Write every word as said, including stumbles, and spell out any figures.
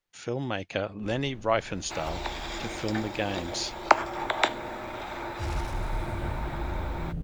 Filmmaker Leni Riefenstahl to film the games.